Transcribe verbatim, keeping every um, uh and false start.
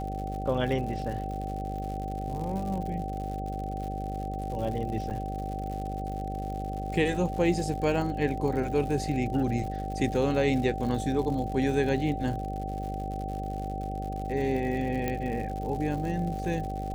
Con el índice. Ah, ok. Con el índice. ¿Qué dos países separan el corredor de Siliguri, situado en la India, conocido como cuello de gallina? Eh, obviamente